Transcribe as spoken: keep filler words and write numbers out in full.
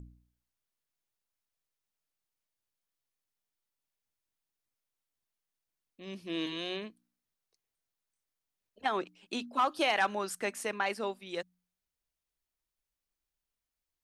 Uhum. Não, e e qual que era a música que você mais ouvia?